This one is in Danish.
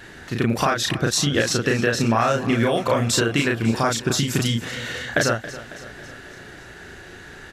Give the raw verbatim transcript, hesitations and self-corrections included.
det demokratiske parti, altså den der sådan meget New York-orienterede del af det demokratiske parti, fordi altså